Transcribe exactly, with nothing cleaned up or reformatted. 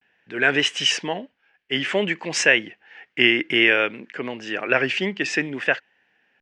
de l'investissement et ils font du conseil. Et, et euh, comment dire, Larry Fink essaie de nous faire